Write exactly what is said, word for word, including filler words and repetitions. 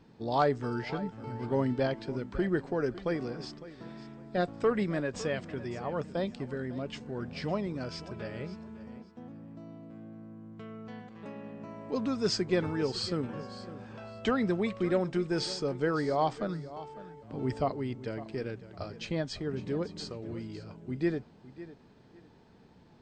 live version. We're going back to the pre-recorded playlist at thirty minutes after the hour. Thank you very much for joining us today. We'll do this again real soon. During the week we don't do this uh, very often, but we thought we'd uh, get a, a chance here to do it, so we uh, we did it